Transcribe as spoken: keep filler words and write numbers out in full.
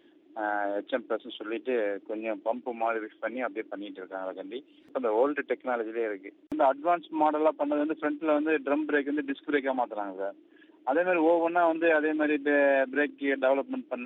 HM plus சொல்லிட்டு கொஞ்சம் pump modify பண்ணி அப்படியே பண்ணிட்டு இருக்காங்க கண்டி. அந்த ஓல்டு டெக்னாலஜிலே இருக்கு. இந்த அட்வான்ஸ் மாடலாக பண்ணது வந்து ஃப்ரண்ட்ல வந்து ட்ரம் பிரேக் வந்து டிஸ்க் பிரேக்காக மாத்துறாங்க சார். அதே மாதிரி ஒவ்வொன்றா வந்து அதே மாதிரி பிரேக் டெவலப்மெண்ட் பண்ண